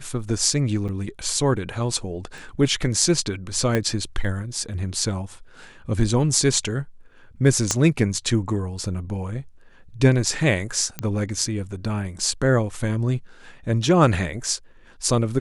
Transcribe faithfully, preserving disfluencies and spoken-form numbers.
of the singularly assorted household, which consisted, besides his parents and himself, of his own sister, Missus Lincoln's two girls and a boy, Dennis Hanks, the legacy of the dying Sparrow family, and John Hanks, son of the